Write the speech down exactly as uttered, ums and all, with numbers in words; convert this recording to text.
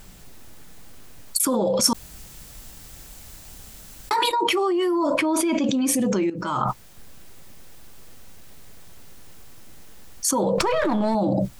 そう、そう。波の共有を強制的にするというか、そう。というのも、